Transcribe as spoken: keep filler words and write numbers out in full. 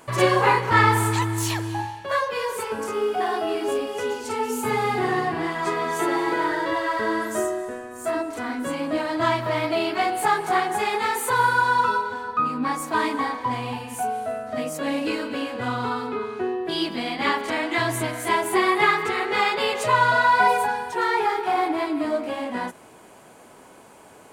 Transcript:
To her class. The music tea, the music teacher said alas. Sometimes in your life and even sometimes in a song, you must find a place, place where you belong. Even after no success and after many tries, try again and you'll get a